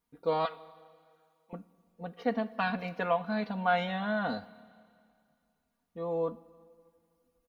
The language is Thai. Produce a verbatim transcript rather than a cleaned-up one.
ก่อนมันมันแค่น้ำตาลเองจะร้องไห้ทำไมอ่ะหยุด